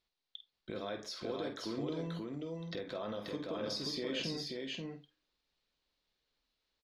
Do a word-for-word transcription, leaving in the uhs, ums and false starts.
Bereits vor Bereits der Gründung, vor der, Gründung der Ghana Football Association, Association